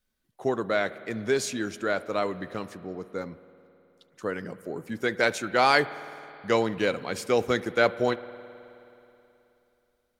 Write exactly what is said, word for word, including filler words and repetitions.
quarterback in this year's draft that I would be comfortable with them trading up for. If you think that's your guy, go and get him. I still think at that point,